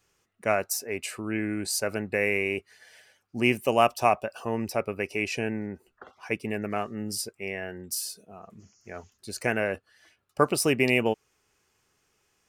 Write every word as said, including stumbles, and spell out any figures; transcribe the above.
got a true seven day leave the laptop at home type of vacation, hiking in the mountains, and, um, you know, just kind of purposely being able